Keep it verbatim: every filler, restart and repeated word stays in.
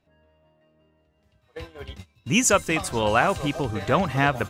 These updates will allow people who don't have the